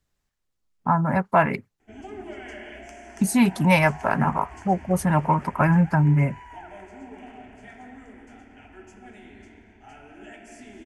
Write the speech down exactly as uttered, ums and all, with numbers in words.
あの、やっぱり、一時期ね、やっぱなんか、高校生の頃とか読んでたんで、